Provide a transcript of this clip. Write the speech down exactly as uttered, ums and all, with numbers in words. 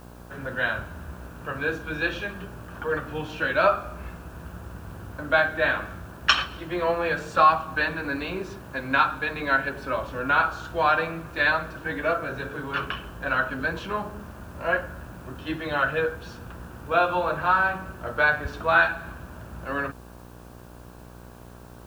from the ground. From this position, we're going to pull straight up and back down, keeping only a soft bend in the knees and not bending our hips at all. So we're not squatting down to pick it up as if we would in our conventional. All right, we're keeping our hips level and high, our back is flat, and we're going to